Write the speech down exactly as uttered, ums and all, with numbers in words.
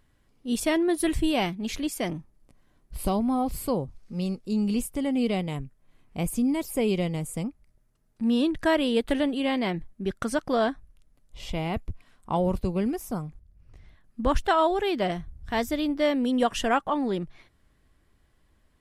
Исәнме, Зөлфия, нишлисең? Саумы, Алсу, мин инглиз телен өйрәнәм. Ә син нәрсә өйрәнәсең? Мин Корея телен өйрәнәм. Бик кызыклы. Шәп, авыр түгелме соң? Башта авыр иде. Хәзер инде мин яхшырак аңлыйм.